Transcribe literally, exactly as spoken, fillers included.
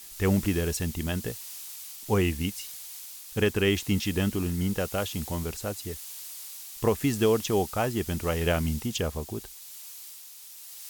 Te umpli de resentimente? O eviți? Retrăiești incidentul în mintea ta și în conversație? Profiți de orice ocazie pentru a-i reaminti ce a făcut?